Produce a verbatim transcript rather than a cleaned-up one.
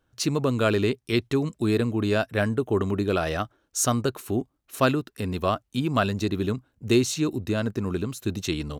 പശ്ചിമബംഗാളിലെ ഏറ്റവും ഉയരം കൂടിയ രണ്ട് കൊടുമുടികളായ സന്ദക്ഫു, ഫലുത് എന്നിവ ഈ മലഞ്ചെരിവിലും ദേശീയോദ്യാനത്തിനുള്ളിലും സ്ഥിതി ചെയ്യുന്നു.